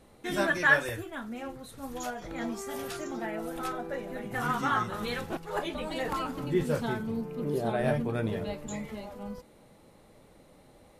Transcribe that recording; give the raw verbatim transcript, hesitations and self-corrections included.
मैं उसमें वो यानी सर से मंगाया वो मेरे को कोई दिक्कत नहीं। जी सर यार पूरा नहीं है।